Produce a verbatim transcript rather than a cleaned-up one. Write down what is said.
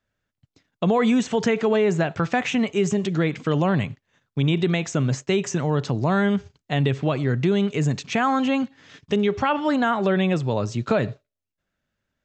A more useful takeaway is that perfection isn't great for learning. We need to make some mistakes in order to learn, and if what you're doing isn't challenging, then you're probably not learning as well as you could.